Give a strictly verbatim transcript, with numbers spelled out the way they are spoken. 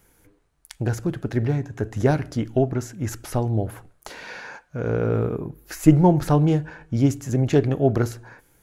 Господь употребляет этот яркий образ из псалмов. В седьмом псалме есть замечательный образ